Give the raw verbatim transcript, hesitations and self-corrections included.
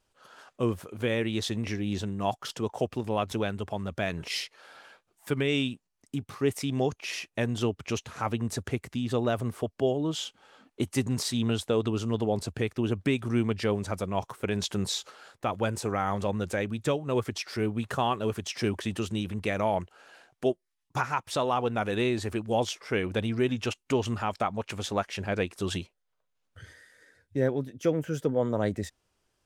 of various injuries and knocks to a couple of the lads who end up on the bench. For me, he pretty much ends up just having to pick these eleven footballers. It didn't seem as though there was another one to pick. There was a big rumour Jones had a knock, for instance, that went around on the day. We don't know if it's true. We can't know if it's true because he doesn't even get on. But perhaps allowing that it is, if it was true, then he really just doesn't have that much of a selection headache, does he? Yeah, well, Jones was the one that I dis-